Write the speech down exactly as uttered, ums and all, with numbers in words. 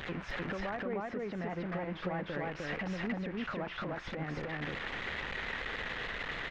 The library, the library system added branch libraries, and the research collection expanded.